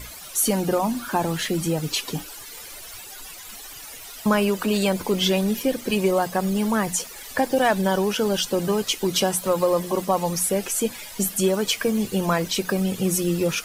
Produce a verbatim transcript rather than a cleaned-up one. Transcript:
Синдром хорошей девочки. Мою клиентку Дженнифер привела ко мне мать, которая обнаружила, что дочь участвовала в групповом сексе с девочками и мальчиками из ее школы.